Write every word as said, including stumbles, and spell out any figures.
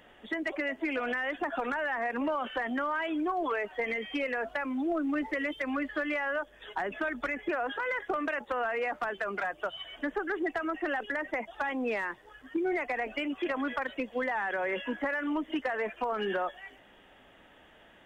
Antes que decirlo, una de esas jornadas hermosas, no hay nubes en el cielo, está muy, muy celeste, muy soleado, al sol precioso, a la sombra todavía falta un rato. Nosotros estamos en la Plaza España, tiene una característica muy particular hoy, escucharán música de fondo.